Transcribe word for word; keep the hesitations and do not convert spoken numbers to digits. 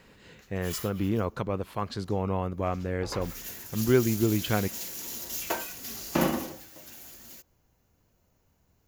and it's going to be, you know, a couple other functions going on while I'm there. So I'm really, really trying to